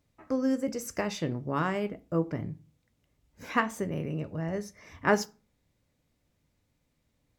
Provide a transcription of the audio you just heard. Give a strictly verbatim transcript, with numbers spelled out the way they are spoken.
blew the discussion wide open. Fascinating it was, as